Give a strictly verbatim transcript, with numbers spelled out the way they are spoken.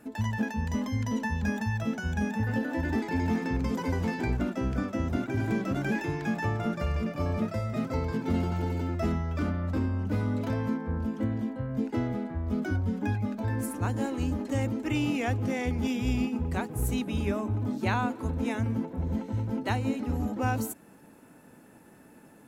Slagali te prijatelji kad si bio jako pjan, da je ljubav